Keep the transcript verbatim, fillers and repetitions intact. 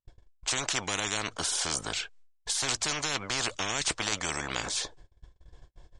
Çünkü Baragan ıssızdır. Sırtında bir ağaç bile görülmez.